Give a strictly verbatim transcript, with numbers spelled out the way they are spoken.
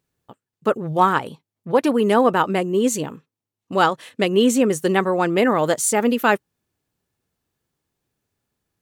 But why? What do we know about magnesium? Well, magnesium is the number one mineral that seventy-five